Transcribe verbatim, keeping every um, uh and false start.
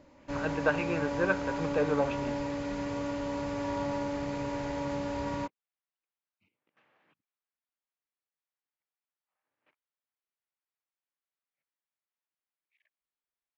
حد ده هيجي ينزلك هتقوم انت قايل له لا مش نازل.